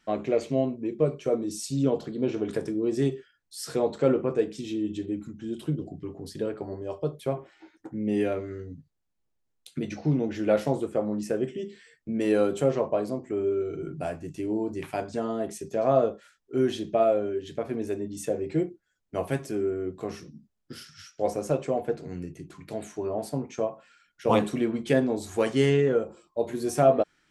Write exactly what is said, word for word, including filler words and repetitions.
un classement de mes potes, tu vois, mais si, entre guillemets, je vais le catégoriser, ce serait en tout cas le pote avec qui j'ai j'ai vécu le plus de trucs, donc on peut le considérer comme mon meilleur pote, tu vois. Mais, euh, mais du coup, donc j'ai eu la chance de faire mon lycée avec lui. Mais euh, tu vois, genre par exemple, euh, bah, des Théo, des Fabien, et cetera euh, Eux, j'ai pas, euh, j'ai pas fait mes années lycée avec eux. Mais en fait, euh, quand je, je, je pense à ça, tu vois, en fait, on était tout le temps fourrés ensemble, tu vois. Genre Ouais. tous les week-ends, on se voyait. euh, en plus de ça, bah,